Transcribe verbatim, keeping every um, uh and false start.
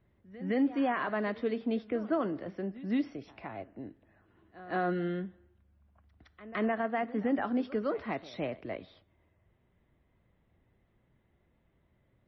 sind sie ja aber natürlich nicht gesund. Es sind Süßigkeiten. Ähm, andererseits, sie sind auch nicht gesundheitsschädlich.